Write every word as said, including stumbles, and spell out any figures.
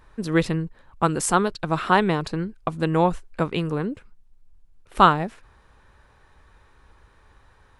written on the summit of a high mountain of the north of England. five.